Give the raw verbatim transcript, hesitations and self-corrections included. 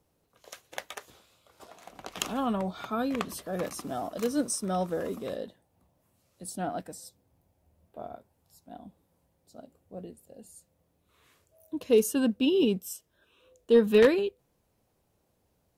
I don't know how you would describe that smell. It doesn't smell very good. It's not like a spot smell. It's like, what is this? Okay, so the beads, they're very